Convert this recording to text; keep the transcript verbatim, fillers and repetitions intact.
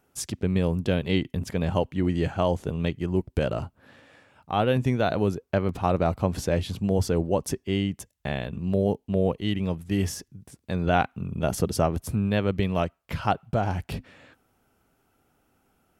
skip a meal and don't eat, and it's going to help you with your health and make you look better. I don't think that was ever part of our conversations, more so what to eat and more more eating of this and that and that sort of stuff. It's never been like cut back